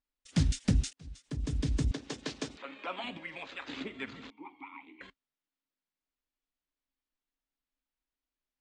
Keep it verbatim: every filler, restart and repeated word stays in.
Ça me demande où ils vont chercher des